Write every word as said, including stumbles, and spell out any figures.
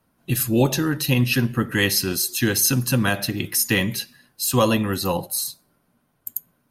If water retention progresses to a symptomatic extent, swelling results.